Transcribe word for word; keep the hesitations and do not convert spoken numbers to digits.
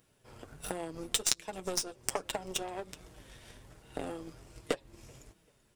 um, just kind of as a part-time job. Um, yeah.